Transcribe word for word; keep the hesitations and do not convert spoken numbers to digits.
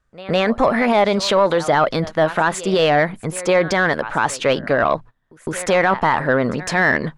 Nan put her head and shoulders out into the frosty air and stared down at the prostrate girl, who stared up at her in return.